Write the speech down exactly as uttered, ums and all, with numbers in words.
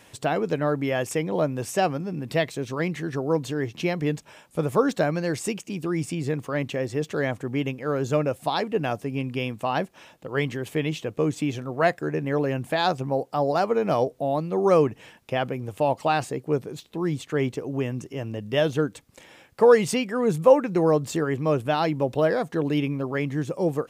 Tie with an R B I single and the seventh, and the Texas Rangers are World Series champions for the first time in their sixty-three season franchise history after beating Arizona five to nothing in Game five. The Rangers finished a postseason record and nearly unfathomable eleven and oh on the road, capping the Fall Classic with three straight wins in the desert. Corey Seager was voted the World Series most valuable player after leading the Rangers over